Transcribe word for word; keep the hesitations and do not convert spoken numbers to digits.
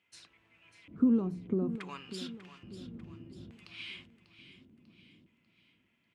who lost loved ones.